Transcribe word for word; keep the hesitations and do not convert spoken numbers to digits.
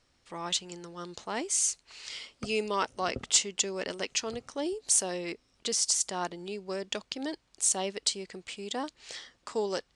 writing in the one place. You might like to do it electronically, so just start a new Word document, save it to your computer, call it